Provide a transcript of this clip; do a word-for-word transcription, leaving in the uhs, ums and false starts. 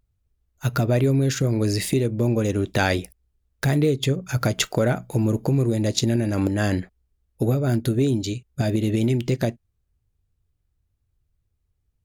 akaba ari omweshongozi Zifire Bongole Lutaya kandi ekyo akakikora omu rukumi rwenda kinana na munaana ubwo abantu bingi babire baine emitekano